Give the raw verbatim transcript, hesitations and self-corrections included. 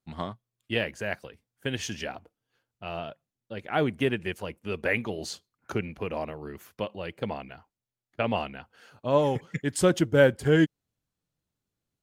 Uh-huh. Yeah, exactly. Finish the job. Uh, like, I would get it if, like, the Bengals couldn't put on a roof. But, like, come on now. Come on now. Oh, it's such a bad take.